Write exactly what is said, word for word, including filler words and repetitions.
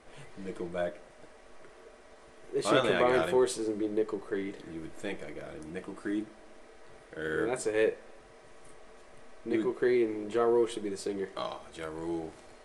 Nickelback. They should Finally, combine forces and be Nickel Creed. You would think I got him. Nickel Creed? Or yeah, that's a hit. Nickel Creed and Ja Rule should be the singer. Oh, Ja Rule.